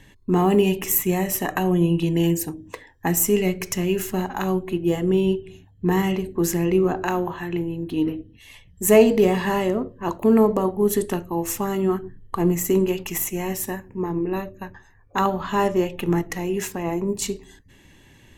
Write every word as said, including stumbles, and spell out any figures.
maoni ya kisiasa au nyinginezo, asili ya kitaifa au kijamii, mali, kuzaliwa au hali nyingine. Zaidi ya hayo, hakuna ubaguzi utakaofanywa kwa misingi ya kisiasa, mamlaka au hadhi ya kimataifa ya nchi